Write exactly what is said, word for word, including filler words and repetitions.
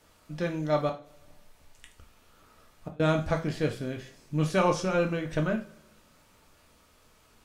Denke aber dann packe ich das nicht. Muss ja auch schon alle Medikamente.